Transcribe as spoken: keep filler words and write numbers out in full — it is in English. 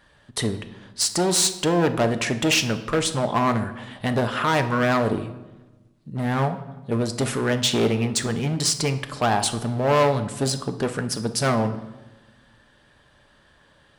Still stirred by the tradition of personal honor and a high morality. Now there was differentiating into an indistinct class with a moral and physical difference of its own.